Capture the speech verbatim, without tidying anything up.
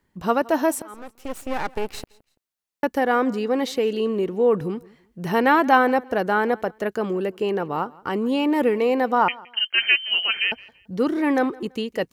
भवतः सामर्थ्यस्य अपेक्षया उन्नततरां जीवनशैलीं निर्वोढुं धनादानप्रदानपत्रकमूलकेन वा अन्येन ऋणेन वा दुर्ऋणम् इति कथ्यते।